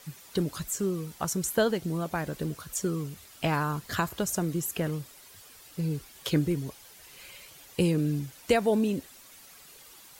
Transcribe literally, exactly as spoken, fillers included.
demokratiet, og som stadigvæk modarbejder demokratiet, er kræfter, som vi skal øh, kæmpe imod. Øhm, der hvor min